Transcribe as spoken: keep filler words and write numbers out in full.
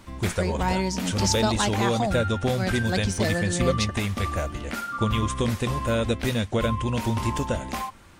Questa volta sono belli solo a metà dopo un primo tempo difensivamente impeccabile, con Houston tenuta ad appena quarantuno punti totali.